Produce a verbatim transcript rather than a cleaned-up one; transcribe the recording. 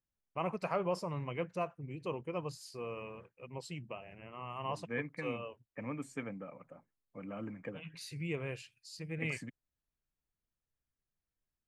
فانا كنت حابب اصلا المجال بتاع الكمبيوتر وكده، بس آه، النصيب بقى يعني. انا انا اصلا ده كنت يمكن كان ويندوز سبعة بقى وقتها، ولا اقل من كده؟ اكس بي يا باشا، سبعة ايه. اكس بي.